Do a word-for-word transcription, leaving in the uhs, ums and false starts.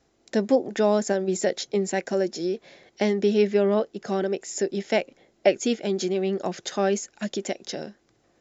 the book draws on research in psychology and behavioural economics to effect active engineering of choice architecture